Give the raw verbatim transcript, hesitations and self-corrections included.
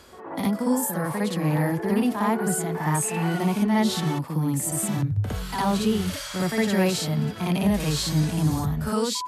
and cools the refrigerator thirty-five percent faster than a conventional cooling system. L G, refrigeration and innovation in one. Coach